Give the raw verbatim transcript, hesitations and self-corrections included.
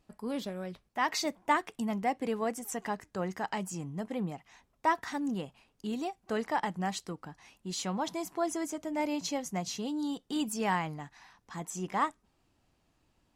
такую же роль. Также «так» иногда переводится как «только один». Например, «так 한 개» или «только одна штука». Еще можно использовать это наречие в значении «идеально». 바지가